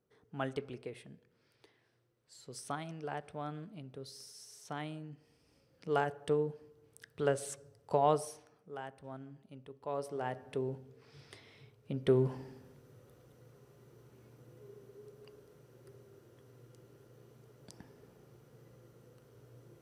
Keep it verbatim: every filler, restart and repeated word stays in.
multiplication. So sine lat one into sine lat two plus cos lat one into cos lat two into